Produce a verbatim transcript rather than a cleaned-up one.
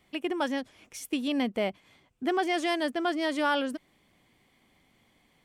Και δεν μας νοιάζει, ξέρεις τι γίνεται, δεν μας νοιάζει ο ένας, δεν μας νοιάζει ο άλλος.